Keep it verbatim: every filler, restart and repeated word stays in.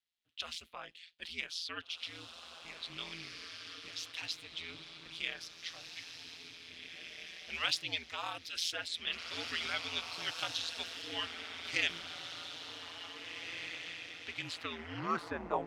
justified that he has searched you, he has known you, he has tested you, and he has tried you. And resting in God's assessment over you, having a clear conscience before him, begins to loosen the